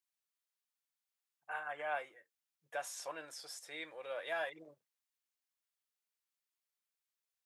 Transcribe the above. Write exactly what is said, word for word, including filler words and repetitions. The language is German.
Ah, ja, j das Sonnensystem oder ja, eben.